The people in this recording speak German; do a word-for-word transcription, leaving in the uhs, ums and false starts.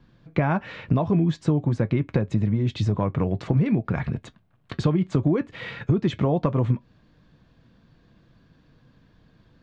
gegeben. Nach dem Auszug aus Ägypten hat es in der Wüste sogar Brot vom Himmel geregnet. So weit, so gut. Heute ist Brot aber auf dem